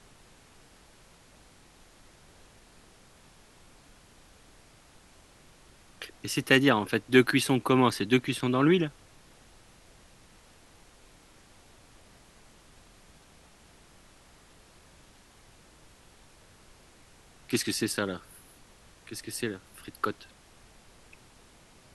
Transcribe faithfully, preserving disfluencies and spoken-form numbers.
Et c'est-à-dire, en fait, deux cuissons comment? C'est deux cuissons dans l'huile? Qu'est-ce que c'est ça, là? Qu'est-ce que c'est, là? Frites côte.